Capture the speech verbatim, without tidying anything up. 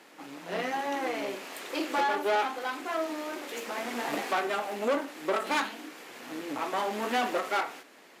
Hei, Iqbal selamat ulang tahun. Iqbalnya nggak ada. Panjang umur berkah. Sama umurnya berkah.